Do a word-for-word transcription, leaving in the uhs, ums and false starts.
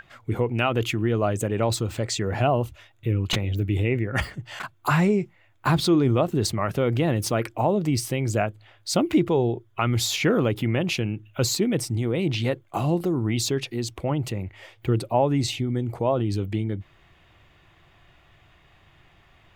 We hope now that you realize that it also affects your health, it'll change the behavior. I absolutely love this, Martha. Again, it's like all of these things that some people, I'm sure, like you mentioned, assume it's New Age, yet all the research is pointing towards all these human qualities of being a